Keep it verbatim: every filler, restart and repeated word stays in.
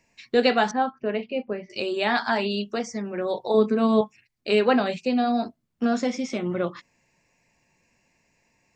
Lo que pasa, doctor, es que pues ella ahí pues sembró otro, eh, bueno, es que no, no sé si sembró.